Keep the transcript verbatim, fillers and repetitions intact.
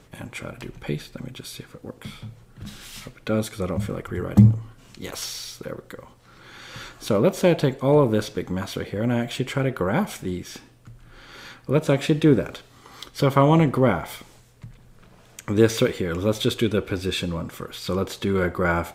and try to do paste. Let me just see if it works. Hope it does, because I don't feel like rewriting them. Yes, there we go. So let's say I take all of this big mess right here and I actually try to graph these. Well, let's actually do that. So if I want to graph this right here, let's just do the position one first. So let's do a graph